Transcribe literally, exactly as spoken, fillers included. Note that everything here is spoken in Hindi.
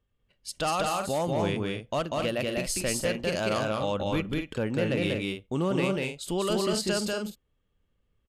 स्टार्स फॉर्म हुए और गैलेक्टिक सेंटर के अराउंड ऑर्बिट करने लगे। उन्होंने सोलर सिस्टम